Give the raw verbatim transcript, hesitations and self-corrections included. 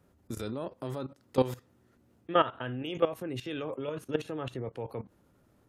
זה לא עבד טוב. מה, אני באופן אישי לא, לא, לא השתמשתי בפוקו